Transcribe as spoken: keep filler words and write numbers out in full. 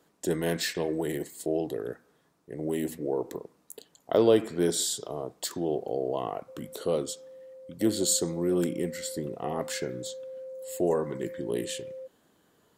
dimensional wave folder in Wave Warper. I like this uh, tool a lot because it gives us some really interesting options for manipulation.